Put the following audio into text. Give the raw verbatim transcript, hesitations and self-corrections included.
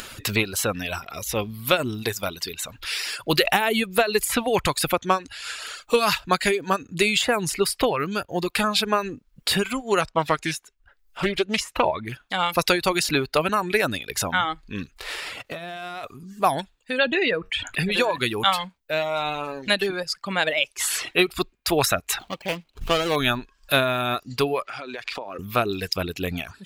vilsen i det här. Alltså väldigt, väldigt vilsen. Och det är ju väldigt svårt också för att man, man kan ju, man, det är ju känslostorm och då kanske man tror att man faktiskt har gjort ett misstag. Ja. Fast det har ju tagit slut av en anledning liksom. Ja. Mm. Eh, ja. Hur har du gjort? Hur jag har gjort? Ja. Eh, När du ska komma över X? Jag har gjort på två sätt. Okay. Förra gången Eh, då höll jag kvar väldigt, väldigt länge.